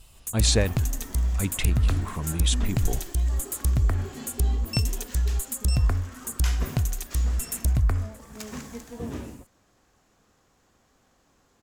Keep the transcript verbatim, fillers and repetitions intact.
I said, I'd take you from these people.